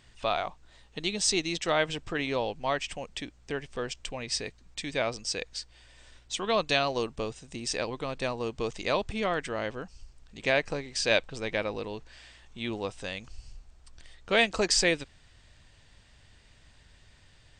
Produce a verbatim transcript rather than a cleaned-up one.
file. And you can see these drivers are pretty old, March thirty-first, two thousand six. So we're going to download both of these. We're going to download both the L P R driver. You got to click accept because they got a little E U L A thing. Go ahead and click save. The